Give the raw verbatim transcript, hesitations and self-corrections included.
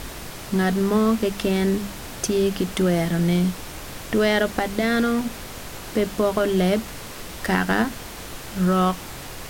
Ngat mo keken tye ki twerone. Twero pa dano pe poko leb, kaka, rok.